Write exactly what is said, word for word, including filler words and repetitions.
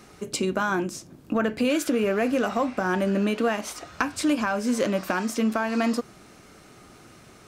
with two barns. What appears to be a regular hog barn in the Midwest actually houses an advanced environmental